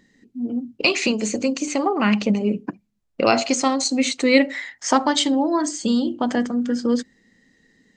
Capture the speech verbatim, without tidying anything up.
Enfim, você tem que ser uma máquina. Eu acho que só não substituíram, só continuam assim, contratando pessoas